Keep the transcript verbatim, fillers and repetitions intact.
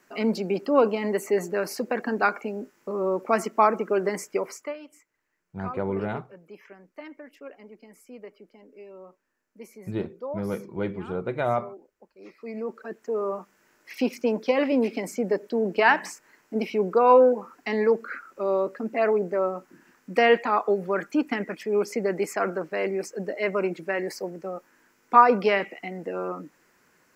M G B two, again, this is the superconducting uh, quasi-particle density of states. हाँ क्या बोल रहे हैं आप? Different temperature, and you can see that you can. Uh, this is the dose. मैं वही वही पूछ रहा था कि आप. Okay, if we look at uh, fifteen Kelvin, you can see the two gaps, and if you go and look, uh, compare with the delta over T temperature, you'll see that these are the values, the average values of the pi gap and the